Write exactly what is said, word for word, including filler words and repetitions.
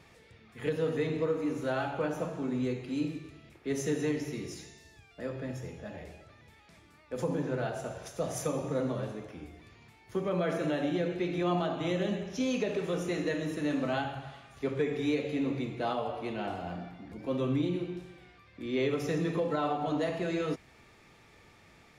Resolvi improvisar com essa polia aqui, esse exercício. Aí eu pensei, peraí, eu vou melhorar essa situação para nós aqui. Fui para a marcenaria, peguei uma madeira antiga que vocês devem se lembrar, que eu peguei aqui no quintal, aqui na, no condomínio, e aí vocês me cobravam quando é que eu ia usar.